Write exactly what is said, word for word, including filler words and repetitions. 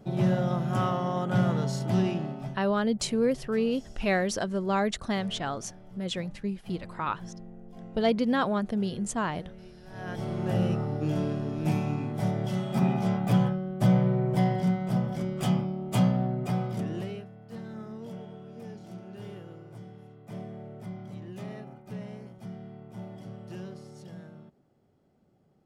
I wanted two or three pairs of the large clamshells, measuring three feet across, but I did not want the meat inside.